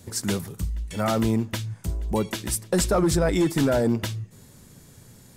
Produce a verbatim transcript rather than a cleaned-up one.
next level. You know what I mean? But it's established in eighty-nine.